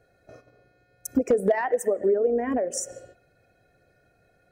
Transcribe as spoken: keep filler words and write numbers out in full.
Because that is what really matters.